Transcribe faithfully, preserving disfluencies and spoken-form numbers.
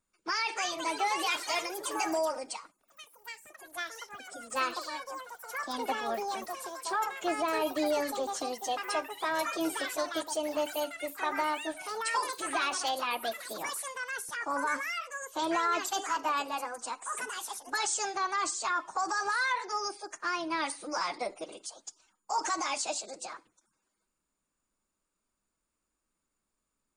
Mart ayında gözyaşlarının içinde boğulacağım. İkizler, kendi burcum. Çok güzel bir yıl geçirecek. Çok sakin, sükut içinde, sessiz, sabahsız. Çok güzel şeyler bekliyor. Kova, felaket haberler alacaksın. Başından aşağı kovalar dolusu kaynar sular dökülecek. O kadar şaşıracağım.